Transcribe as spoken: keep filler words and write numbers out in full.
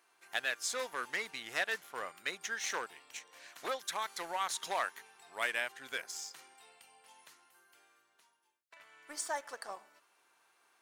and that silver may be headed for a major shortage. We'll talk to Ross Clark right after this. Recyclico.